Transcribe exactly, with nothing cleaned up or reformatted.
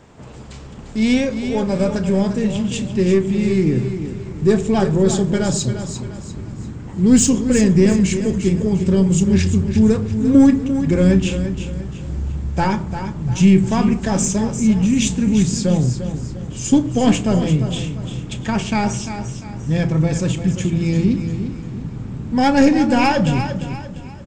E na data de ontem a gente teve, deflagrou essa operação. Nos surpreendemos porque encontramos uma estrutura muito grande, tá? De fabricação e distribuição, supostamente, de cachaça, né? Através dessas pitulinhas aí, mas na realidade